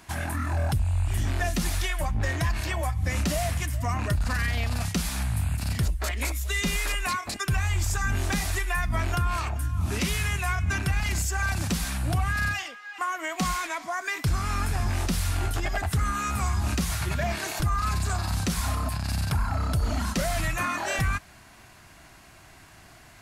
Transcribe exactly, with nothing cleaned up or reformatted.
They pick you up, they lock you up, they take it for a crime. When it's the healing of the nation, bet you never know. The healing of the nation. Why? Marijuana for me corner. You keep me calmer. You make me smarter. Burning on the